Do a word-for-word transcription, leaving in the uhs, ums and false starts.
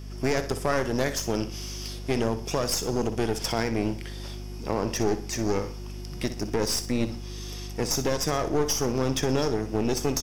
We have to fire the next one, you know, plus a little bit of timing onto it to uh, get the best speed. And so that's how it works from one to another. When this one's